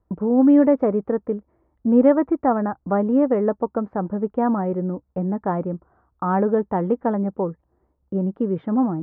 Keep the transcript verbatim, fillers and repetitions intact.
ഭൂമിയുടെ ചരിത്രത്തിൽ നിരവധി തവണ വലിയ വെള്ളപ്പൊക്കം സംഭവിക്കാമായിരുന്നു എന്ന കാര്യം ആളുകൾ തള്ളിക്കളഞ്ഞപ്പോൾ എനിക്ക് വിഷമമായി.